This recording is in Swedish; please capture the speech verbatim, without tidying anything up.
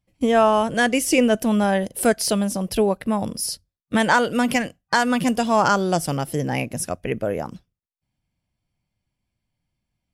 Ja, nej, det är synd att hon har fötts som en sån tråkmåns. Men all, man, kan, all, man kan inte ha alla såna fina egenskaper i början.